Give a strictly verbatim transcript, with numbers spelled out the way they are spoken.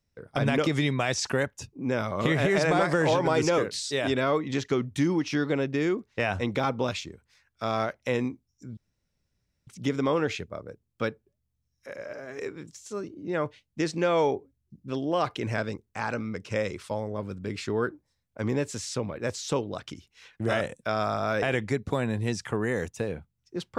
I'm not no, giving you my script. No. Here, here's and, and my not, version or my of the notes. Yeah. You know, you just go do what you're going to do. Yeah. And God bless you. Uh, and give them ownership of it. But, uh, it's, you know, there's no, the luck in having Adam McKay fall in love with The Big Short. I mean, that's just so much. That's so lucky. Right. Uh, uh, At a good point in his career, too. It's